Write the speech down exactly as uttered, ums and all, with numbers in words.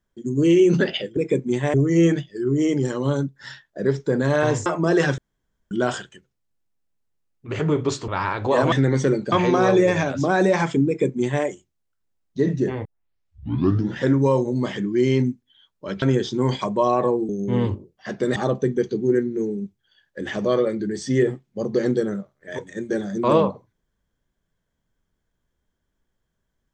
حلوين حلوين نهاية حلوين حلوين يا مان. عرفت ناس ما ما لها في الاخر كده. بيحبوا يتبسطوا مع يا اجواء ما احنا مثلا كمان ما حلوه لها والناس. ما لها في النكد نهائي. جد جد مم. بلدهم حلوه وهم حلوين. وثانية شنو حضاره. مم. وحتى نحن عرب تقدر تقول انه الحضاره الاندونيسيه برضو عندنا يعني عندنا عندنا اه